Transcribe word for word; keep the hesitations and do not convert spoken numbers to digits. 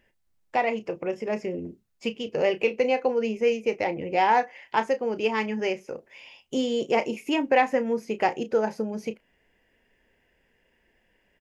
carajito, por decirlo así, un chiquito, del que él tenía como dieciséis diecisiete años, ya hace como diez años de eso. Y, y, y siempre hace música y toda su música